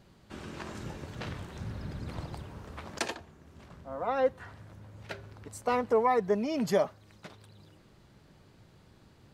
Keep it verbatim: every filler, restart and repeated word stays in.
All right, it's time to ride the Ninja.